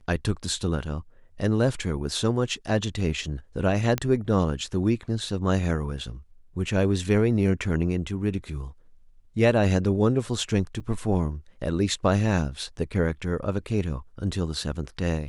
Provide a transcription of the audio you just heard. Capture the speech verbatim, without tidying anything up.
I took the stiletto and left her with so much agitation that I had to acknowledge the weakness of my heroism, which I was very near turning into ridicule. Yet I had the wonderful strength to perform, at least by halves, the character of a Cato until the seventh day.